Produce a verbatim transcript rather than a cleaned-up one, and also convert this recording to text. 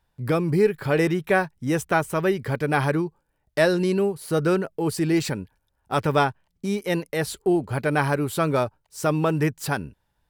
गम्भीर खडेरीका यस्ता सबै घटनाहरू एल निनो सदर्न ओसिलेसन अथवा इएनएसओ घटनाहरूसँग सम्बन्धित छन्।